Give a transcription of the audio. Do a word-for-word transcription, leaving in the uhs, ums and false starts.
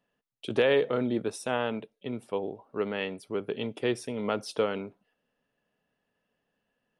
Today only the sand infill remains with the encasing mudstone.